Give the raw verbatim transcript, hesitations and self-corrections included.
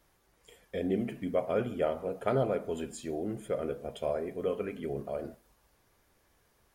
Er nimmt über all die Jahre keinerlei Position für eine Partei oder Religion ein.